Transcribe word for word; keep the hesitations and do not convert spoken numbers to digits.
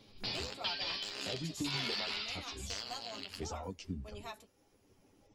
Everything the light touches is our kingdom.